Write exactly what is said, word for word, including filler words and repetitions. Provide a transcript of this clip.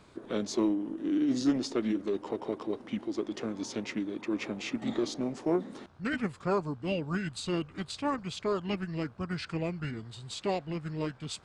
And so it is in the study of the Kwakwaka'wakw peoples at the turn of the century that Georgetown should be best known for. Native carver Bill Reed said, "It's time to start living like British Columbians and stop living like displaced